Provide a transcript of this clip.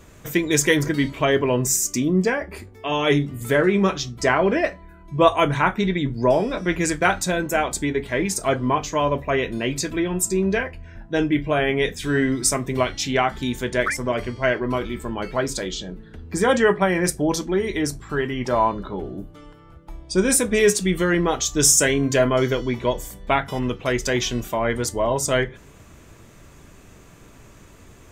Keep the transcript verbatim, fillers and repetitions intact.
I think this game's going to be playable on Steam Deck. I very much doubt it, but I'm happy to be wrong, because if that turns out to be the case, I'd much rather play it natively on Steam Deck than be playing it through something like Chiaki for decks so that I can play it remotely from my PlayStation. Because the idea of playing this portably is pretty darn cool. So this appears to be very much the same demo that we got back on the PlayStation five as well, so